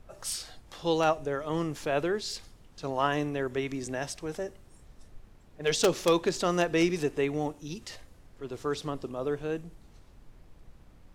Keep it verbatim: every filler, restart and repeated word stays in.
ducks pull out their own feathers to line their baby's nest with it. And they're so focused on that baby that they won't eat for the first month of motherhood.